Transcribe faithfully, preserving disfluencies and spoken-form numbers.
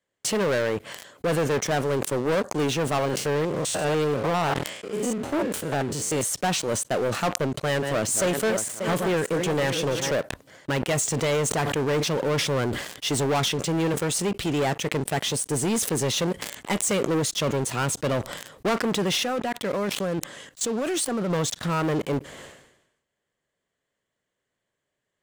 itinerary, whether they're traveling for work, leisure, volunteering, or studying abroad. It's important for them to see a specialist that will help them plan for a safer, healthier international trip. My guest today is Doctor Rachel Orchelin. She's a Washington University pediatric infectious disease physician at Saint Louis Children's Hospital. Welcome to the show, Doctor Orchelin. So what are some of the most common in